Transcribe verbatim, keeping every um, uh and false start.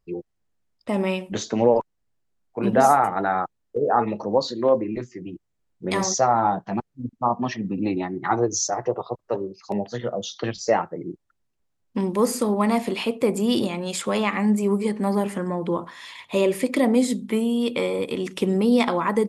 تمام. باستمرار. كل ده بص. على إيه؟ على الميكروباص اللي هو بيلف بيه من اه. الساعه تمانية للساعه اتناشر بالليل، يعني عدد الساعات يتخطى ال خمستاشر او ستاشر ساعه تقريبا. بص، هو انا في الحتة دي يعني شوية عندي وجهة نظر في الموضوع. هي الفكرة مش بالكمية او عدد